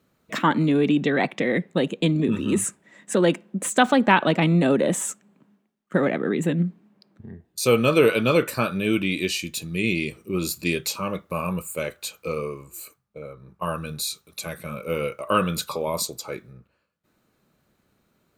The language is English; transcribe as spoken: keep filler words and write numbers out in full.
continuity director, like in movies. Mm-hmm. So like stuff like that, like I notice for whatever reason. So another another continuity issue to me was the atomic bomb effect of um, Armin's attack on uh, Armin's Colossal Titan.